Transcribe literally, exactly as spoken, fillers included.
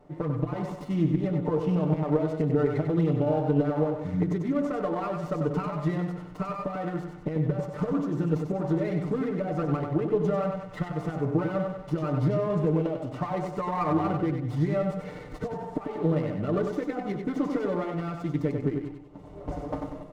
From Vice T V, and of course, you know Matt Ruskin, very heavily involved in that one. It's a view inside the lives of some of the top gyms, top fighters, and best coaches in the sport today, including guys like Mike Winkeljohn, Travis Haber-Brown, John Jones, that went up to TriStar, a lot of big gyms. It's called Fightland. Now let's check out the official trailer right now so you can take a peek.